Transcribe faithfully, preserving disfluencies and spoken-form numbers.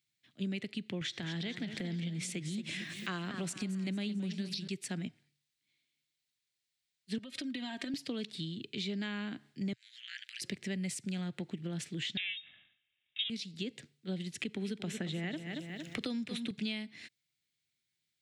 Oni mají takový polštářek, na kterém ženy sedí a vlastně nemají možnost řídit sami. Zhruba v tom devátém století žena nemohla, nebo respektive nesměla, pokud byla slušná, řídit, byla vždycky pouze pasažér. Potom postupně